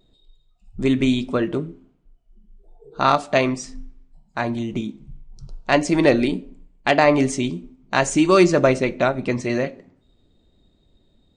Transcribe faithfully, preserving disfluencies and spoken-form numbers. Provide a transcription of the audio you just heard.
will be equal to half times angle D. And similarly, at angle C, as C O is a bisector, we can say that